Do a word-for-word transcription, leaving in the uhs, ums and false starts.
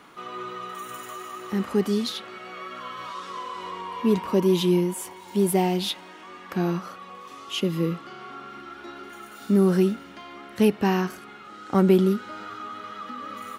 Un prodige, huile prodigieuse, visage, corps, cheveux, nourrit, répare, embellit,